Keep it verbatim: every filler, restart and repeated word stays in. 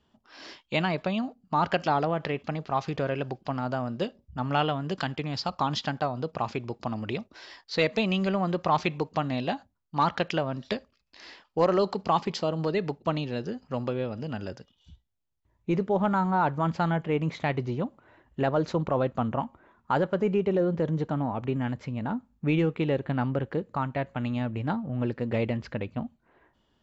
ஏன்னா எப்பயும் மார்க்கெட்டில் அளவாக ட்ரேட் பண்ணி ப்ராஃபிட் வரையில் புக் பண்ணால் தான் வந்து நம்மளால் வந்து கண்டினியூஸாக கான்ஸ்டண்ட்டாக வந்து ப்ராஃபிட் புக் பண்ண முடியும். ஸோ எப்பயும் நீங்களும் வந்து ப்ராஃபிட் புக் பண்ணல மார்க்கெட்டில் வந்துட்டு ஓரளவுக்கு ப்ராஃபிட்ஸ் வரும்போதே புக் பண்ணிடுறது ரொம்பவே வந்து நல்லது. இது போக நாங்கள் அட்வான்ஸான ட்ரேடிங் ஸ்ட்ராட்டஜியும் லெவல்ஸும் ப்ரொவைட் பண்ணுறோம். அதை பற்றி டீட்டெயில் எதுவும் தெரிஞ்சுக்கணும் அப்படின்னு நினச்சிங்கன்னா வீடியோ கீழே இருக்க நம்பருக்கு கான்டாக்ட் பண்ணிங்க அப்படின்னா உங்களுக்கு கைடன்ஸ் கிடைக்கும்.